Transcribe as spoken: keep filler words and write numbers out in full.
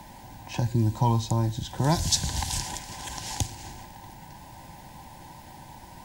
Checking the collar size is correct.